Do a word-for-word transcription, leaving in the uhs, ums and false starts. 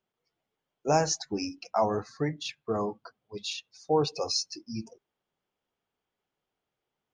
Last week our fridge broke which forced us to eat it.